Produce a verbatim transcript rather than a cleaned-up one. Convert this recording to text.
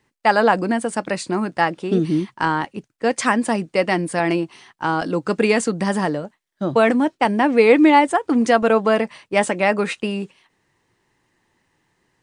त्याला लागूनच असा प्रश्न होता की इतकं छान साहित्य त्यांचं आणि लोकप्रिय सुद्धा झालं, पण मग त्यांना वेळ मिळायचा तुमच्या बरोबर या सगळ्या गोष्टी